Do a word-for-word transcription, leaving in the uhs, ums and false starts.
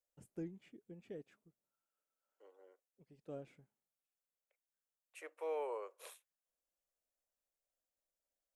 bastante antiético. Uhum. O que que tu acha? Tipo...